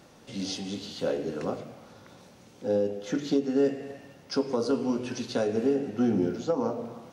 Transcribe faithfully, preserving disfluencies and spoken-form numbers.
girişimcilik hikayeleri var. Ee, Türkiye'de de çok fazla bu tür hikayeleri duymuyoruz ama